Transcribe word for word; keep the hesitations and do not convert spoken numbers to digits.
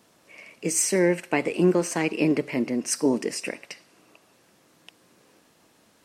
is served by the Ingleside Independent School District.